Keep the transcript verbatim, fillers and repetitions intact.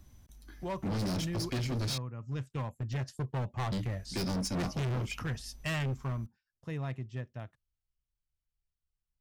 Welcome to a new episode of Liftoff, the Jets football podcast. With your host Chris and from play like a jet dot com.